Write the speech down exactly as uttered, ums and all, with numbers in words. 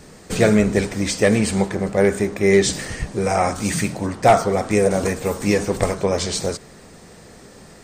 Especialmente el cristianismo, que me parece que es la dificultad o la piedra de tropiezo para todas estas